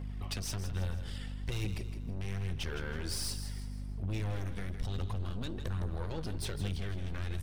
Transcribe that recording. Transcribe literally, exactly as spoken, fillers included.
to some of the big managers. We are in a very political moment in our world, and certainly here in the United